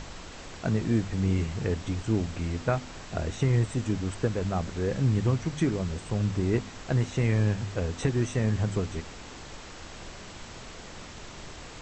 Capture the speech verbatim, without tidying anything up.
아니 우피미 디조기다 신윤 시주도 스템베 나브제 니동 축지로는 송데 아니 신윤 체류 신윤 한조직